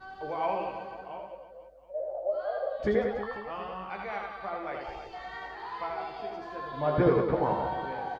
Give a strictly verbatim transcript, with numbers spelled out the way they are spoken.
Well, all, all, ten? Uh, I got probably like five, six or seven. My dude, come on. Yeah.